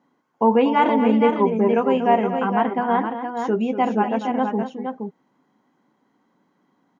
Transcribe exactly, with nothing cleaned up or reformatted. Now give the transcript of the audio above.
Hogeigarren mendeko berrogeigarren hamarkadan Sobietar Batasuna funtzionatu.